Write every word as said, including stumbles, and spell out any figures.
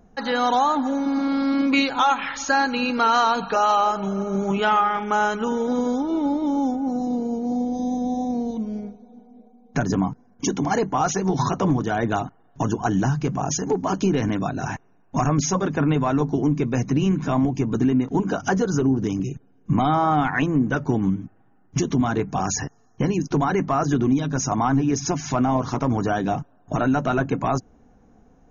أجرهم بأحسن ما كانوا يعملون। तर्जमा, जो तुम्हारे पास है वो खत्म हो जाएगा और जो अल्लाह के पास है वो बाकी रहने वाला है, और हम सब्र करने वालों को उनके बेहतरीन कामों के बदले में उनका अजर जरूर देंगे। मा इंदकुम, जो तुम्हारे पास है, यानी तुम्हारे पास जो दुनिया का सामान है ये सब फना और खत्म हो जाएगा, और अल्लाह ताला के पास